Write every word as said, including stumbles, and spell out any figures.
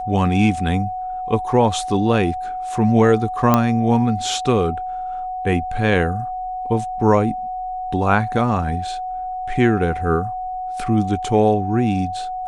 One evening, across the lake from where the crying woman stood, a pair of bright black eyes peered at her through the tall reeds